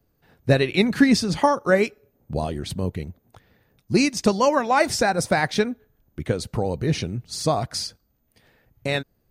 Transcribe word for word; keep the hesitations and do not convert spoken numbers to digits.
that it increases heart rate while you're smoking, leads to lower life satisfaction because prohibition sucks, and